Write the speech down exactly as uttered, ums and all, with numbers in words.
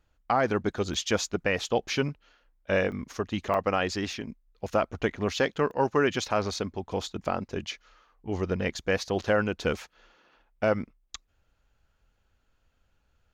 either because it's just the best option um, for decarbonisation of that particular sector, or where it just has a simple cost advantage over the next best alternative. Um,